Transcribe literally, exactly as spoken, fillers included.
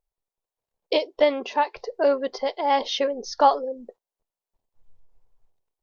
It then tracked over to Ayrshire in Scotland.